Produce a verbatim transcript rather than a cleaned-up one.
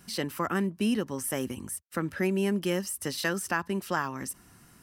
for unbeatable savings, from premium gifts to show-stopping flowers,